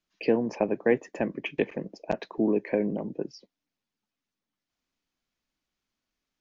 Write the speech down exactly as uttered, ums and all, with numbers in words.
Kilns have a greater temperature difference at cooler cone numbers.